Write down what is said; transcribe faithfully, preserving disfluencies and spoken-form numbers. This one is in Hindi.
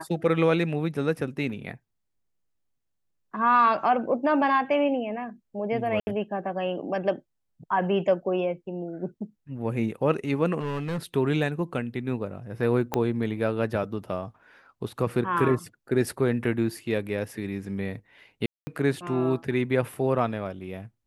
सुपर हीरो वाली मूवी ज्यादा चलती नहीं है। हाँ, और उतना बनाते भी नहीं है ना। मुझे तो नहीं वही। दिखा था कहीं, मतलब अभी तक कोई ऐसी मूवी। वही, और इवन उन्होंने स्टोरी लाइन को कंटिन्यू करा, जैसे वही कोई मिल गया का जादू था, उसका फिर क्रिस हाँ क्रिस को इंट्रोड्यूस किया गया सीरीज में। ये क्रिस टू हाँ। थ्री भी अब फोर आने वाली है।